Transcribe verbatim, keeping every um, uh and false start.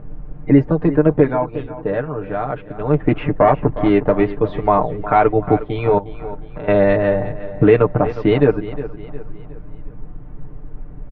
Eles estão tentando pegar alguém interno já, acho que não efetivar, porque talvez fosse uma, um cargo um pouquinho é, pleno para sênior.